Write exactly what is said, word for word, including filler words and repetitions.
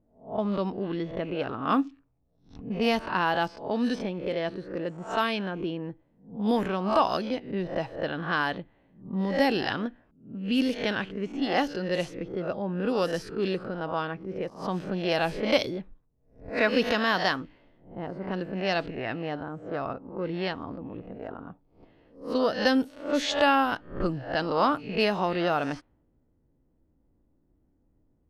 om de olika delarna. Det är att om du tänker dig att du skulle designa din morgondag ut efter den här modellen, vilken aktivitet under respektive område skulle kunna vara en aktivitet som fungerar för dig? För jag skickar med den, så kan du fundera på det medan jag går igenom de olika delarna. Så den första punkten då, det har att göra med